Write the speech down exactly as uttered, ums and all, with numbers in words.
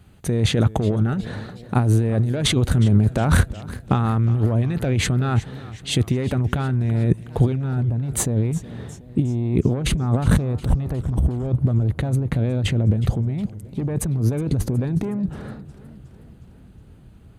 של הקורונה, אז אני לא אשאיר אתכם במתח. המרואיינת הראשונה שתהיה איתנו כאן, קוראים לה דנית סרי, היא ראש מערך תוכנית ההתמחויות במרכז לקריירה של הבינתחומי. היא בעצם עוזרת לסטודנטים